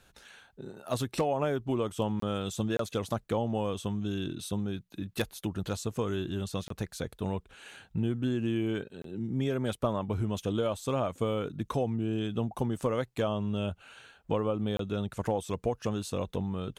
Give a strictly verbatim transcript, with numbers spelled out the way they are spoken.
Alltså Klarna är ett bolag som, som vi älskar att snacka om och som vi som är ett jättestort intresse för i, i den svenska techsektorn, och nu blir det ju mer och mer spännande på hur man ska lösa det här, för det kom ju, de kom ju förra veckan, var det väl med en kvartalsrapport som visar att de